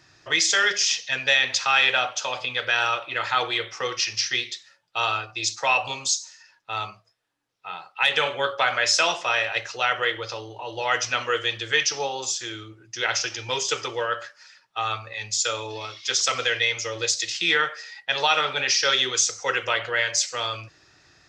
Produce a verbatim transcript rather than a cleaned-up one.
research and then tie it up talking about, you know, how we approach and treat uh, these problems. Um, uh, I don't work by myself. I, I collaborate with a, a large number of individuals who do actually do most of the work. Um, and so uh, just some of their names are listed here. And a lot of them I'm going to show you is supported by grants from